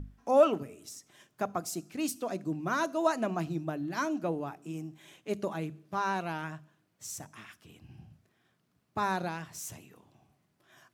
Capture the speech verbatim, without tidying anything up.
Always, kapag si Kristo ay gumagawa ng mahimalang gawain, ito ay para sa akin, para sa iyo.